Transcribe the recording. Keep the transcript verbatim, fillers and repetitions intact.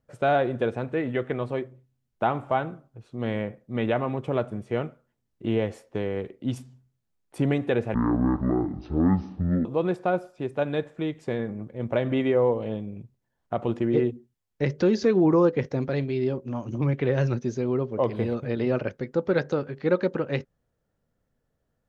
está interesante y yo que no soy tan fan, pues, me, me llama mucho la atención y este, y s- sí me interesaría verla, ¿sabes? No. ¿Dónde estás? Si está en Netflix, en, en Prime Video, en Apple Eh, T V. Estoy seguro de que está en Prime Video. No, no me creas, no estoy seguro porque he Ok. leído, he leído al respecto, pero esto creo que pro-